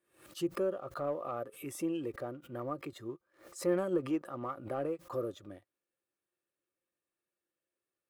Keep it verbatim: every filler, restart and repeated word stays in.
ᱪᱤᱛᱟᱹᱨ ᱟᱸᱠᱟᱣ ᱟᱨ ᱤᱥᱤᱱ ᱞᱮᱠᱟᱱ ᱱᱟᱣᱟ ᱠᱤᱪᱷᱩ ᱥᱮᱬᱟ ᱞᱟᱹᱜᱤᱫ ᱟᱢᱟᱜ ᱫᱟᱲᱮ ᱠᱷᱚᱨᱚᱪ ᱢᱮ᱾